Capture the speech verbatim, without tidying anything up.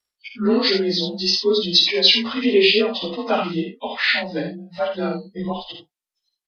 Longe-Maison dispose d'une situation privilégiée entre Pontarlier, Orchamps-Veynes, Val-d'Ao et Morteau.